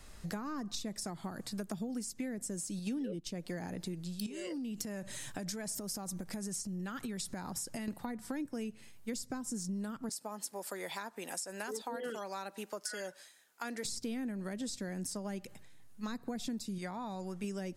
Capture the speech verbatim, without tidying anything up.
God checks our heart, that the Holy Spirit says, you need to check your attitude. You need to address those thoughts because it's not your spouse. And quite frankly, your spouse is not responsible for your happiness. And that's hard for a lot of people to understand and register. And so like, my question to y'all would be like,